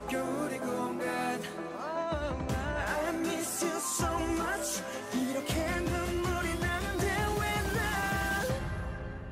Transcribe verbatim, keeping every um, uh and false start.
겨울의 공간 I miss you so much 이렇게 눈물이